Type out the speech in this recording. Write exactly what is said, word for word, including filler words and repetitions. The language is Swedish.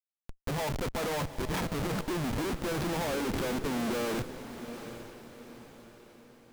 ha separat ordbrukare som har liksom under